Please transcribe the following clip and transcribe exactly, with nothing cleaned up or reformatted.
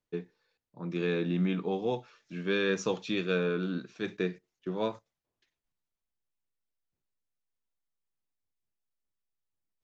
on dirait les mille euros, je vais sortir euh, fêter, tu vois?